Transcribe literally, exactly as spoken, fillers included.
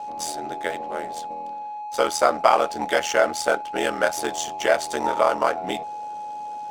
in the gateways. So Sanballat and Geshem sent me a message suggesting that I might meet